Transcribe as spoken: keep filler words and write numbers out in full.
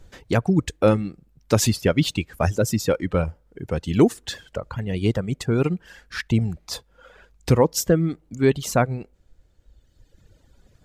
Ja gut, ähm, das ist ja wichtig, weil das ist ja über, über die Luft, da kann ja jeder mithören, stimmt. Trotzdem würde ich sagen,